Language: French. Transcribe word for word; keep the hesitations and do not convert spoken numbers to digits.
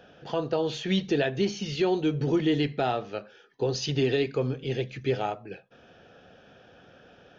prend ensuite la décision de brûler l'épave, considérée comme irrécupérable.